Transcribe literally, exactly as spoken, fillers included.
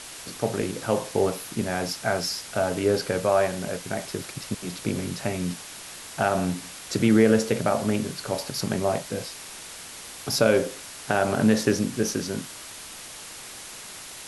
It's probably helpful if, you know, as, as uh, the years go by and OpenActive continues to be maintained, um, to be realistic about the maintenance cost of something like this. So, um, and this isn't, this isn't